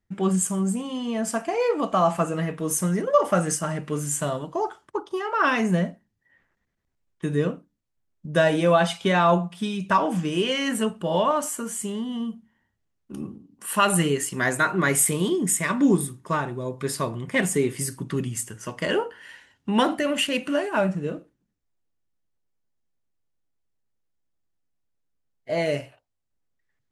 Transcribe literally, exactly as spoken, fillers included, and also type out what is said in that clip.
reposiçãozinha, só que aí eu vou estar lá fazendo a reposiçãozinha, não vou fazer só a reposição, vou colocar um pouquinho a mais, né? Entendeu? Daí eu acho que é algo que talvez eu possa, assim, fazer, assim, mas, na- mas sem, sem abuso, claro, igual o pessoal, não quero ser fisiculturista, só quero manter um shape legal, entendeu? É,